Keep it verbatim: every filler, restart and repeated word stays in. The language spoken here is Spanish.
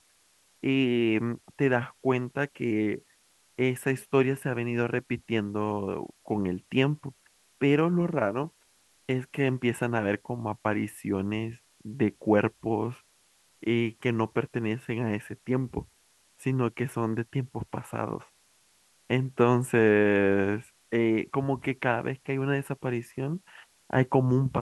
eh, te das cuenta que esa historia se ha venido repitiendo con el tiempo. Pero lo raro es que empiezan a haber como apariciones de cuerpos eh, que no pertenecen a ese tiempo, sino que son de tiempos pasados. Entonces, eh, como que cada vez que hay una desaparición, hay como un